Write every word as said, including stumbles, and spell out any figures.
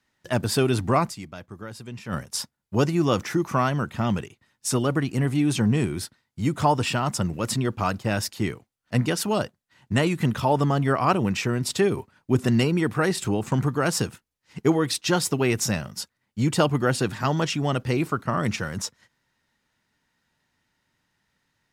Episode is brought to you by Progressive Insurance. Whether you love true crime or comedy, celebrity interviews or news, you call the shots on what's in your podcast queue. And guess what? Now you can call them on your auto insurance too with the Name Your Price tool from Progressive. It works just the way it sounds. You tell Progressive how much you want to pay for car insurance.